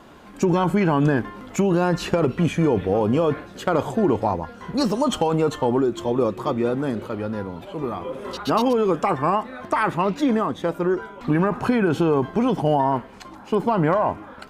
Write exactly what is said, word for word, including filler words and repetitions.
猪肝非常嫩，猪肝切的必须要薄，你要切的厚的话吧，你怎么炒你也炒不了，炒不了特别嫩，特别那种，是不是？然后这个大肠，大肠尽量切丝儿，里面配的是不是葱啊？是蒜苗，